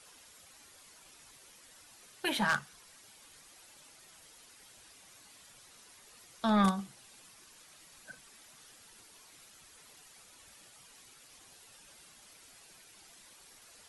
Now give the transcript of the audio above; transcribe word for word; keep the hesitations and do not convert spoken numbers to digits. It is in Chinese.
为啥？嗯。